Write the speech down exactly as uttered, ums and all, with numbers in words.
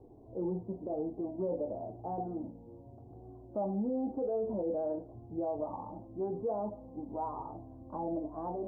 It was just very derivative. And from me to those haters, you're wrong. You're just wrong. I am an avid